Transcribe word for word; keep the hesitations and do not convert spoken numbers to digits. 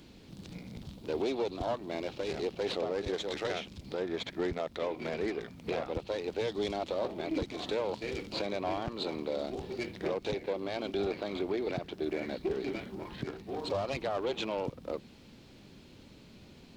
that we wouldn't augment if they yeah. if they so they just agree, they just agree not to augment either. Yeah, yeah, but if they if they agree not to augment, they can still send in arms and uh, rotate their men and do the things that we would have to do during that period. Sure. So I think our original uh,